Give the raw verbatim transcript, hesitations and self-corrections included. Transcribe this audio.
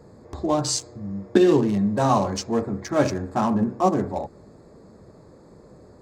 plus billion dollars worth of treasure found in other vaults.